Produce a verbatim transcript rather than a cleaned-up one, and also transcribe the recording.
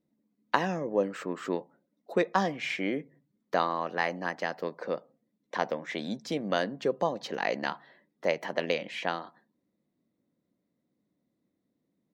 埃尔文叔叔会按时到莱娜家做客，他总是一进门就抱起莱娜，在她的脸上